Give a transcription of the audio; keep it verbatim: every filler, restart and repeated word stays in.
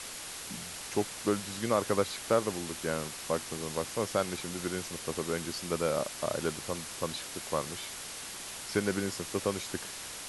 Çok böyle düzgün arkadaşlıklar da bulduk yani. Baktığınızda baksana sen de şimdi birinci sınıfta tabii öncesinde de a- ailede tan tanışıklık varmış. Seninle birinci sınıfta tanıştık.